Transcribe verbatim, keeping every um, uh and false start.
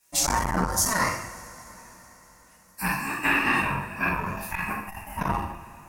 Try all the time.